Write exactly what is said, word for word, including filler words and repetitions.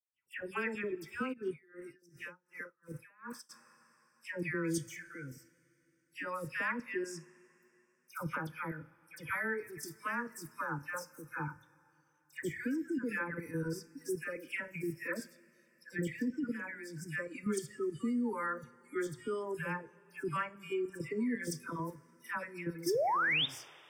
And what I'm going to tell you here is that there are facts and there is truth. You know, a fact is a flat tire. A tire is flat is flat. That's the fact. The truth of the matter is, is that it can be fixed. And the truth of the matter is, is that you are still who you are. You are still that divine being within yourself having an experience.